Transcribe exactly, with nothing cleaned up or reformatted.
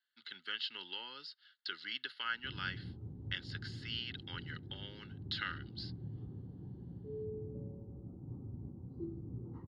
conventional laws to redefine your life and succeed on your own terms.